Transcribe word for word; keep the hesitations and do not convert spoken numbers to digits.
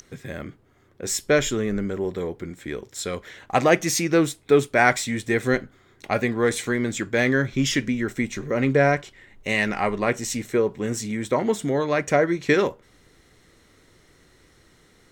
with him, especially in the middle of the open field. So I'd like to see those those backs used different. I think Royce Freeman's your banger. He should be your feature running back. And I would like to see Phillip Lindsay used almost more like Tyreek Hill.